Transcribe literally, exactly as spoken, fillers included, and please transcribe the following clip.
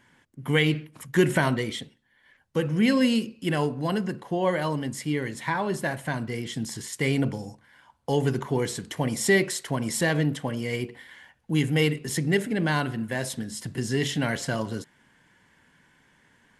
great, good foundation. But really, you know, one of the core elements here is how is that foundation sustainable over the course of twenty-six, twenty-seven, twenty-eight? We've made a significant amount of investments to position ourselves as